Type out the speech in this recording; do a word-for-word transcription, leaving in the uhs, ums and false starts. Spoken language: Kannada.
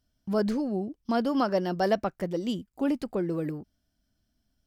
ವಧುವು ಮದುಮಗನ ಬಲಪಕ್ಕದಲ್ಲಿ ಕುಳಿತುಕೊಳ್ಳುವಳು.